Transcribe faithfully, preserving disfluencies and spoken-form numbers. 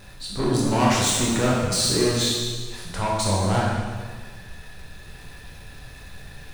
Suppose the marshal speak up and says, if the talk's all right.